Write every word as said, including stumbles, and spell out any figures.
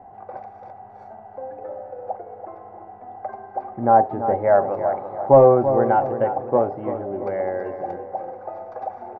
Not just a hair, but like clothes were not the type of clothes he usually wears. And